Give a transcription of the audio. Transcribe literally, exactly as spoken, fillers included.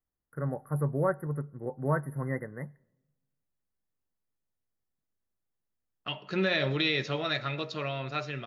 그럼 뭐 가서 뭐 할지부터 뭐, 뭐 할지 정해야겠네. 어, 근데 우리 저번에 간 것처럼 사실